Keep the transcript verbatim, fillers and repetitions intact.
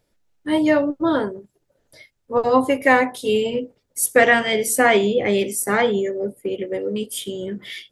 Aí eu, mano, vou ficar aqui esperando ele sair. Aí ele saiu, meu filho, bem bonitinho.